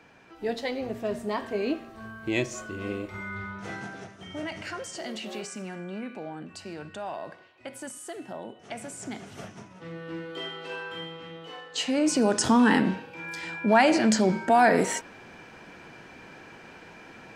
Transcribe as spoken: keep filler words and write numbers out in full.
You're changing the first nappy. Yes, dear. When it comes to introducing your newborn to your dog, it's as simple as a sniff. Choose your time. Wait until both